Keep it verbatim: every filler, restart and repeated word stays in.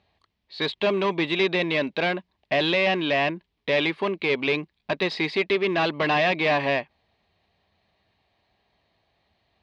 System ਨੂੰ ਬਿਜਲੀ ਦੇ ਨਿਯੰਤਰਣ, L A N line, telephone cabling ਅਤੇ ਸੀ ਸੀ ਟੀ ਵੀ ਨਾਲ ਬਣਾਇਆ ਗਿਆ ਹੈ।